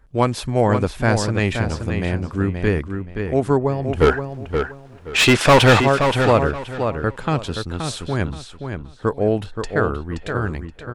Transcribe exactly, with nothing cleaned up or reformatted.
Once more Once the fascination, more the fascination of the man, of grew, the man big, grew big, overwhelmed, overwhelmed her. her. She felt her she heart felt flutter, flutter, her consciousness, her consciousness swim, swim, her old her terror old returning. Terror